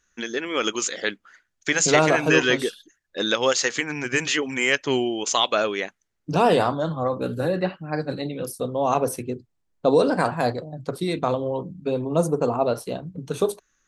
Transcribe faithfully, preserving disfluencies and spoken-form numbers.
من الانمي ولا جزء حلو؟ في ناس لا شايفين لا، ان حلو الرج- فشخ. اللي هو شايفين ان دينجي امنياته صعبة قوي يعني. لا يا عم، يا نهار ابيض، ده هي دي احلى حاجه في الانمي اصلا، ان هو عبثي كده. طب اقول لك على حاجه، انت في على م- بمناسبه العبث، يعني انت شفت